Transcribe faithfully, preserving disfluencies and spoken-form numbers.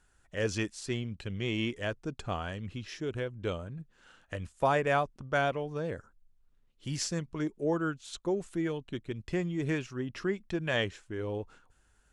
as it seemed to me at the time he should have done, and fight out the battle there. He simply ordered Schofield to continue his retreat to Nashville,